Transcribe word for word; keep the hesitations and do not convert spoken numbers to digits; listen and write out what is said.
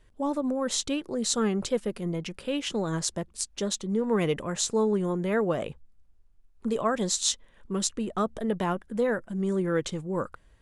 While the more stately scientific and educational aspects just enumerated are slowly on their way, the artists must be up and about their ameliorative work.